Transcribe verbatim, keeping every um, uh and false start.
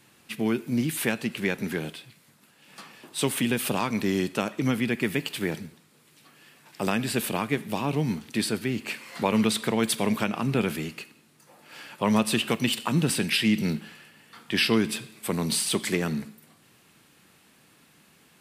wohl nie fertig werden wird. So viele Fragen, die da immer wieder geweckt werden. Allein diese Frage, warum dieser Weg? Warum das Kreuz? Warum kein anderer Weg? Warum hat sich Gott nicht anders entschieden, die Schuld von uns zu klären?